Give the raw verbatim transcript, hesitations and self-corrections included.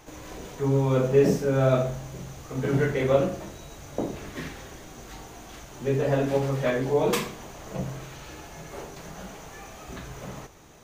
to this uh, computer table with the help of a Fevicol.